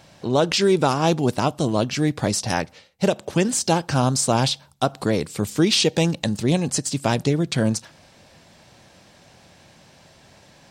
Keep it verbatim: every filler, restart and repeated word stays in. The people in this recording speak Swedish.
Luxury vibe without the luxury price tag. Hit up quince.com slash upgrade for free shipping and three sixty-five day returns.